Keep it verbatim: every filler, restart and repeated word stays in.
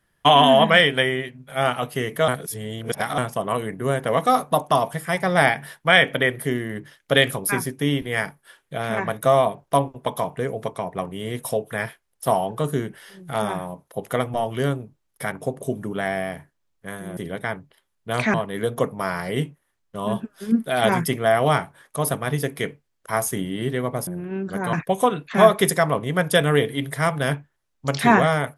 อ๋อไม่ในอ่าโอเคก็มีมีสอนออื่นด้วยแต่ว่าก็ตอบตอบคล้ายๆกันแหละไม่ประเด็นคือประเด็นของ Sin ค่ะ City เนี่ยอ่ามันค่ะก็ต้องประกอบด้วยองค์ประกอบเหล่านี้ครบนะสองก็คืออ่าค่ะผมกำลังมองเรื่องการควบคุมดูแลอ่าสี่แล้วกันนะพอในค่ะเรื่องกฎหมายเนาะอือหือแต่ค่ะจริงๆแล้วอ่ะก็สามารถที่จะเก็บภาษีเรียกว่าภาษีอืมค่ะแล้วก็เพราะก็เพค่ะราะกิจกรรมเหล่านี้มัน generate income นะมันถือว่าค่ะ